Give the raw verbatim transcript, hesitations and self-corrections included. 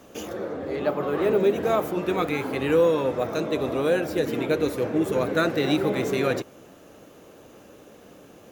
La portabilidad numérica fue un tema que generó bastante controversia, el sindicato se opuso bastante, dijo que se iba a